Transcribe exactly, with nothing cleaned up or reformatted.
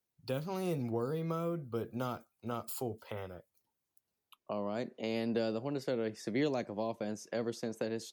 Definitely in worry mode, but not not full panic. All right, and uh, the Hornets had a severe lack of offense ever since that his